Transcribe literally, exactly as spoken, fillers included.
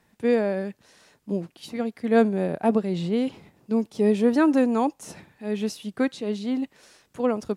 un peu euh, mon curriculum euh, abrégé. Donc, euh, je viens de Nantes. Euh, je suis coach agile pour l'entreprise